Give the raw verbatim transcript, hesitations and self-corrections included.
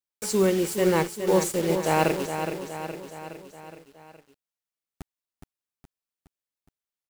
zuen izenak ozen eta argi.